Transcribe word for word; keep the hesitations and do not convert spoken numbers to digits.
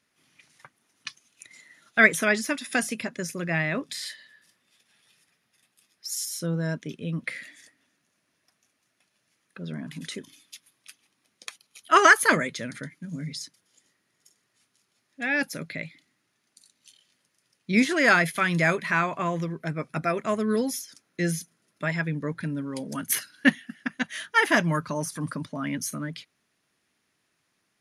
All right, so I just have to fussy cut this little guy out so that the ink goes around him too. Oh, that's all right, Jennifer. No worries. That's okay. Usually I find out how all the about all the rules is by having broken the rule once. I've had more calls from compliance than I can.